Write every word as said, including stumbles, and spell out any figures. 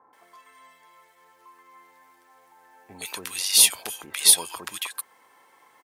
Une position propice au repos du corps.